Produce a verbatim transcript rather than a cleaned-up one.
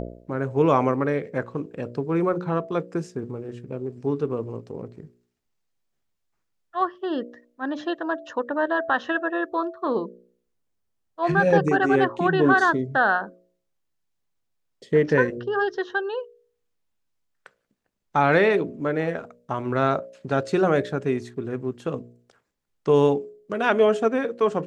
মানে হলো আমার মানে এখন এত পরিমাণ খারাপ লাগতেছে মানে সেটা আমি বলতে পারবো না তোমাকে। রোহিত, মানে সেই তোমার ছোটবেলার পাশের বাড়ির বন্ধু? তোমরা তো হ্যাঁ একবারে দিদি, মানে আর কি হরিহর বলছি। আত্মা। আচ্ছা, সেটাই। কি হয়েছে শুনি। আরে মানে আমরা যাচ্ছিলাম একসাথে স্কুলে বুঝছো, তো মানে আমি ওর সাথে তো সব